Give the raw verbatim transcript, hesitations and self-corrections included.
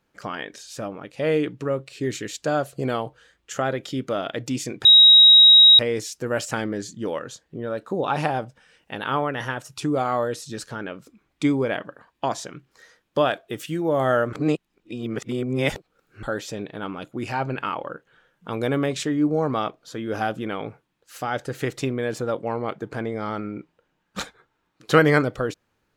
clients. So I'm like, hey, Brooke, here's your stuff. You know, try to keep a, a decent pace. The rest of the time is yours. And you're like, cool. I have an hour and a half to two hours to just kind of do whatever. Awesome. But if you are a person and I'm like, we have an hour, I'm going to make sure you warm up. So you have, you know, five to fifteen minutes of that warm up, depending on, depending on the person.